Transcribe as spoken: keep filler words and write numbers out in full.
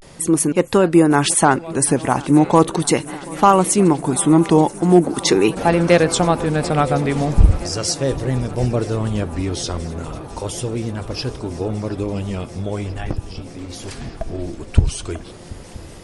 smo se, jer to je bio naš san, da se vratimo kod kuće. Hvala svima koji su nam to omogućili. Za sve vreme bombardovanja bio sam na Kosovo i na početku bombardovanja moji najbliži bili su u Turskoj.